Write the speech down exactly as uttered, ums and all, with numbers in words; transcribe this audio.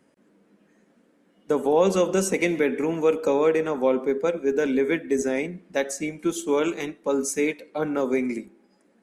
The walls of the second bedroom were covered in a wallpaper with a livid design that seemed to swirl and pulsate unnervingly.